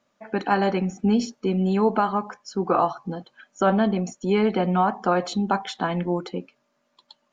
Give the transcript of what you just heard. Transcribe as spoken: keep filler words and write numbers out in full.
wird allerdings nicht dem Neobarock zugeordnet, sondern dem Stil der norddeutschen Backsteingotik.